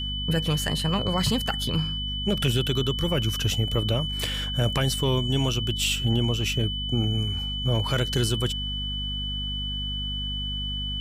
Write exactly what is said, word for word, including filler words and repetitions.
W jakim sensie? No właśnie w takim. No ktoś do tego doprowadził wcześniej, prawda? Państwo nie może być, nie może się no, charakteryzować